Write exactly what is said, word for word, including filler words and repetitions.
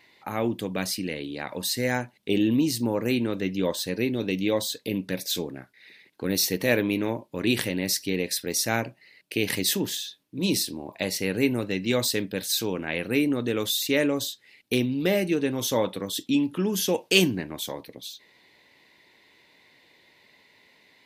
autobasileia, o sea, el mismo reino de Dios, el reino de Dios en persona. Con este término, Orígenes quiere expresar que Jesús mismo es el reino de Dios en persona, el reino de los cielos en medio de nosotros, incluso en nosotros.